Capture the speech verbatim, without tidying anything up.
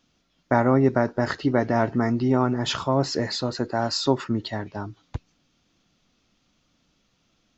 برای بدبختی و دردمندی آن اشخاص احساس تاسف میکردم.